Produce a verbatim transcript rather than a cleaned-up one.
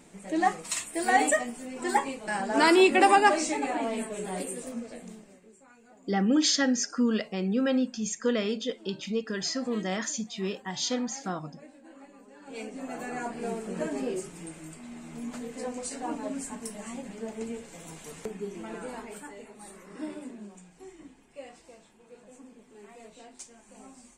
तुला तुला नानी इकडे बघा. La Moulsham School and Humanities College est une école secondaire située à Chelmsford.